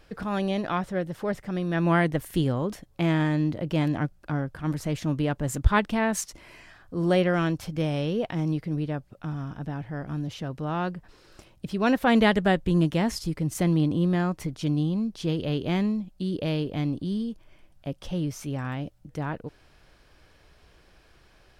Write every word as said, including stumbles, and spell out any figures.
Calling in, author of the forthcoming memoir, The Field. And again, our, our conversation will be up as a podcast later on today, and you can read up uh, about her on the show blog. If you want to find out about being a guest, you can send me an email to Janine, J A N E A N E, at K U C I dot org.